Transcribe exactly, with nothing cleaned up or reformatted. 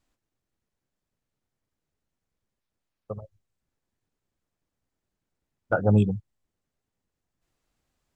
تمام. لا، جميلة.